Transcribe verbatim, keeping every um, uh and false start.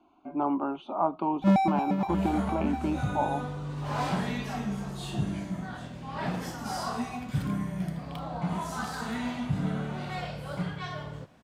Numbers are those of men who can play baseball.